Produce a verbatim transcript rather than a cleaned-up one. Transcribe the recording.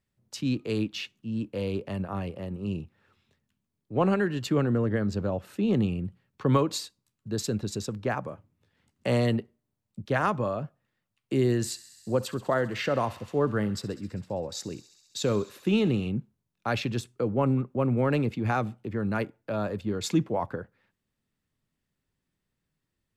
T H E A N I N E. one hundred to two hundred milligrams of L-theanine promotes the synthesis of GABA. And GABA is what's required to shut off the forebrain so that you can fall asleep. So theanine, I should just, uh, one, one warning, if you have, if you're a night, uh, if you're a sleepwalker,